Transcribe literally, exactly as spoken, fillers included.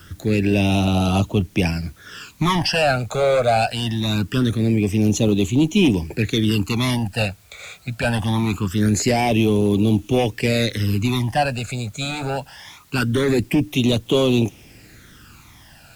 quel, a quel piano. Non c'è ancora il piano economico finanziario definitivo, perché evidentemente il piano economico finanziario non può che eh, diventare definitivo laddove tutti gli attori